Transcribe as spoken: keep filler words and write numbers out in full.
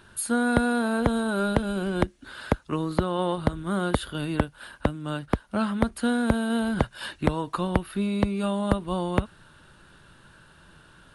روزا همش خیره همه رحمته یا کافی یا عبا